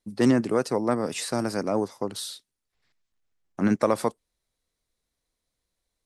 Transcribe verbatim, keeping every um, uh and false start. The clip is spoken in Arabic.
الدنيا دلوقتي والله مبقتش سهلة زي الأول خالص. يعني انت لو فك...